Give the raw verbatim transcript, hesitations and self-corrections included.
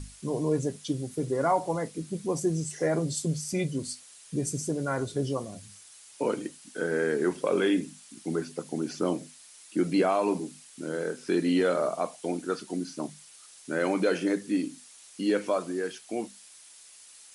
no, no Executivo Federal? Como é que, que vocês esperam de subsídios desses seminários regionais? Olha, é, eu falei no começo da comissão que o diálogo, né, seria a tônica dessa comissão, né, onde a gente ia fazer as